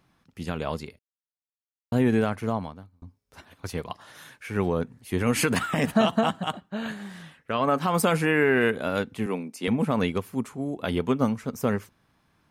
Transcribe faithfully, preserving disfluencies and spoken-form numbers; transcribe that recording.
比较了解。他乐队大家知道吗？那不太了解吧？是我学生时代的。然后呢，他们算是呃这种节目上的一个付出啊、呃，也不能算算是